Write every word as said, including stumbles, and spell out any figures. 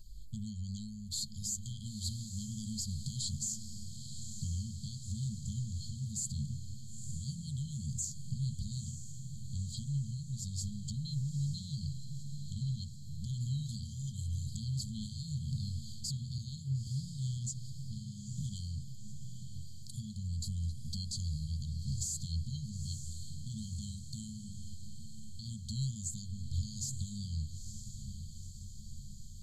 You know, when they were eight years old, maybe they do some dishes. You know, back then, they were harvesting. Why am I doing this? What am I planning? And if you don't harvest this, then do me who am I? You know, like, they knew the order. That was reality. So a lot of Republicans, um, you know, I won't go into detail on why they're stamped over, but, you know, their, their ideas that were passed down